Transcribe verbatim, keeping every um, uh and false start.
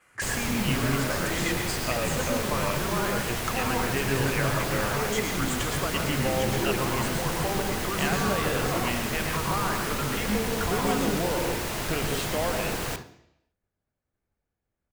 exceeding your expectations of, of uh, in the digital era where it evolved into these more fully as it is, I mean, and provide for the people who in the world could have started